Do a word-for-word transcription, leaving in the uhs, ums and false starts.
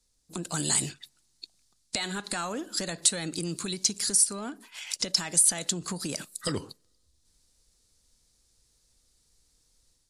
und online. Bernhard Gaul, Redakteur im Innenpolitikressort der Tageszeitung Kurier. Hallo.